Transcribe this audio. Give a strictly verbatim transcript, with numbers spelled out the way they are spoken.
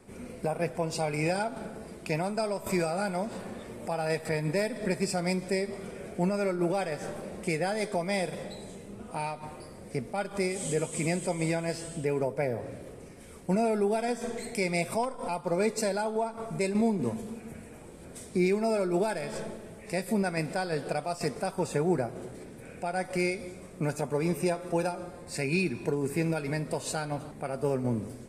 La responsabilidad que nos han dado los ciudadanos para defender precisamente uno de los lugares que da de comer a en parte de los quinientos millones de europeos. Uno de los lugares que mejor aprovecha el agua del mundo y uno de los lugares que es fundamental el trasvase Tajo Segura para que nuestra provincia pueda seguir produciendo alimentos sanos para todo el mundo.